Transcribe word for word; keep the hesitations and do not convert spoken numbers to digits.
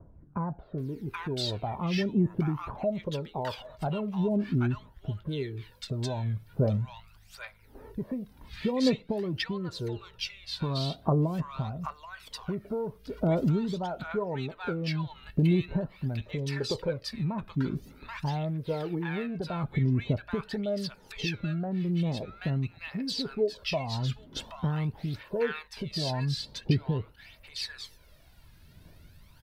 absolutely sure about. I want you to be confident of. I don't want you to do the wrong thing. You see, John has followed Jesus for a, a lifetime. We first uh, read about John in the New Testament, in the book of Matthew, and uh, we read about him. He's a fisherman, he's mending nets, and Jesus walks by, and he says to John, he says,